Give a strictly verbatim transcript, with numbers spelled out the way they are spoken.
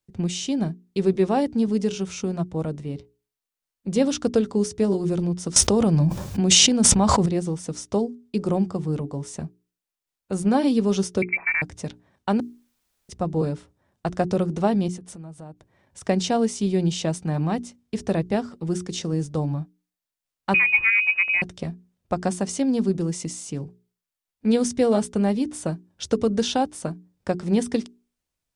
мужчина и выбивает не выдержавшую напора дверь. Девушка только успела увернуться в сторону, мужчина смаху врезался в стол и громко выругался. Зная его жестокий характер, она побоев, от которых два месяца назад скончалась ее несчастная мать, и второпях выскочила из дома. От пока совсем не выбилась из сил. Не успела остановиться, чтобы отдышаться, как в нескольких